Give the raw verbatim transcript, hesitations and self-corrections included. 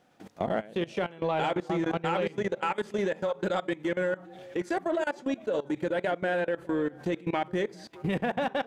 All right. So shining light obviously, on, on obviously, the, obviously the help that I've been giving her, except for last week though, because I got mad at her for taking my picks.